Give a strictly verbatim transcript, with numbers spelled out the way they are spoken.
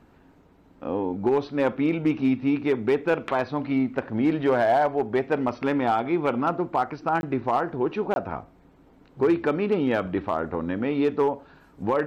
गोश्त ने अपील भी की थी कि बेहतर पैसों की तकमील जो है वो बेहतर मसले में आ गई, वरना तो पाकिस्तान डिफॉल्ट हो चुका था। कोई कमी नहीं है अब डिफॉल्ट होने में। ये तो वर्ल्ड